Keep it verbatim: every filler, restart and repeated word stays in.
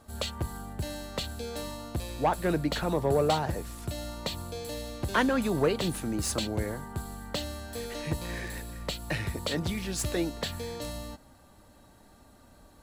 What gonna become of our life? I know you're waiting for me somewhere. And you just think,